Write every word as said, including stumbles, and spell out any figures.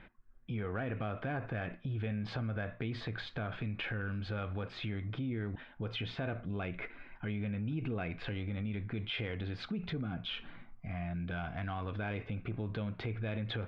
You're right about that, that even some of that basic stuff in terms of what's your gear, what's your setup like, are you going to need lights, are you going to need a good chair, does it squeak too much, and uh, and all of that, I think people don't take that into